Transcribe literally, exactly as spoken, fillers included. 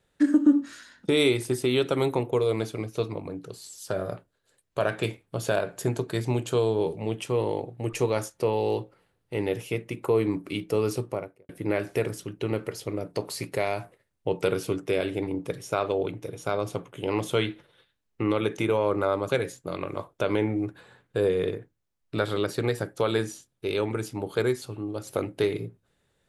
Sí, sí, sí, yo también concuerdo en eso en estos momentos. O sea, ¿para qué? O sea, siento que es mucho, mucho, mucho gasto energético y, y todo eso para que al final te resulte una persona tóxica o te resulte alguien interesado o interesada. O sea, porque yo no soy, no le tiro nada más a mujeres. No, no, no. También eh, las relaciones actuales de hombres y mujeres son bastante